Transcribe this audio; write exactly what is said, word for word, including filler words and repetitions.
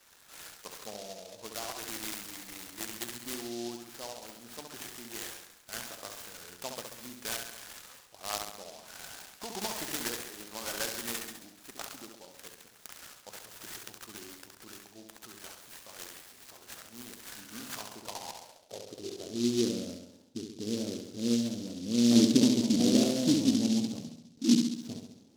Parce qu'on regarde les, les, les, les vidéos, tout ça, il me semble que c'était hier, hein, ça passe, le temps passe vite, hein. Voilà, bon. Comment c'était le, la, la genèse du groupe? C'est parti de quoi en fait? Bon, je pense que c'est pour tous les, pour tous les groupes, tous les artistes par les, par les familles, quand c'est dans, pour les familles, euh, le père, le frère, la mère, le père, le père, le père,